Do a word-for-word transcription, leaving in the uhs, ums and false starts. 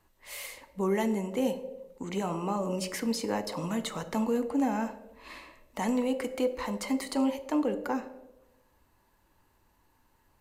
몰랐는데 우리 엄마 음식 솜씨가 정말 좋았던 거였구나. 난 왜 그때 반찬 투정을 했던 걸까?